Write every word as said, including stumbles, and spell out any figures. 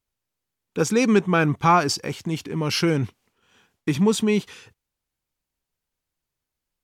Das Leben mit meinem Pa ist echt nicht immer schön. Ich muss mich